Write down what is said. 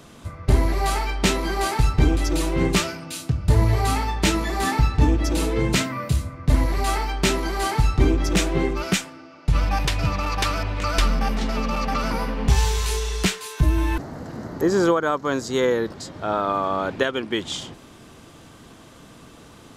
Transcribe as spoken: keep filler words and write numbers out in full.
This is what happens here at uh, Durban Beach.